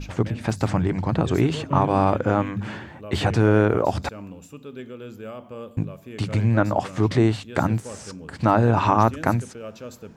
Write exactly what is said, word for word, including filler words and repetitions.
wirklich fest davon leben konnte, also ich, aber ähm, ich hatte auch, die gingen dann auch wirklich ganz knallhart, ganz